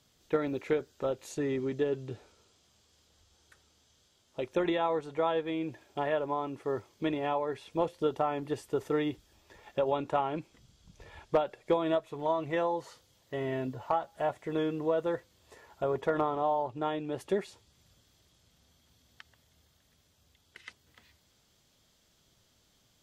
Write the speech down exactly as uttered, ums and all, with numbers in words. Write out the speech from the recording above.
during the trip. Let's see, we did like thirty hours of driving. I had them on for many hours, most of the time just the three at one time. But going up some long hills and hot afternoon weather, I would turn on all nine misters.